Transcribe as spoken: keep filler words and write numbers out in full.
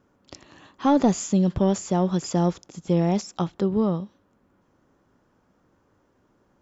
How does Singapore sell herself to the rest of the world?